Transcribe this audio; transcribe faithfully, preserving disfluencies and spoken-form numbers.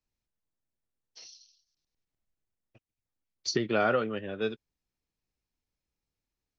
Sí, claro, imagínate.